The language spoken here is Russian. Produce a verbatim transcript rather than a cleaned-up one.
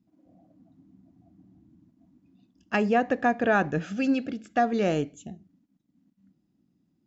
А я-то как рада, вы не представляете.